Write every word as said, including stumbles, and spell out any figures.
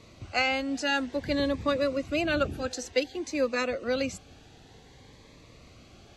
and um, booking an appointment with me, and I look forward to speaking to you about it really soon.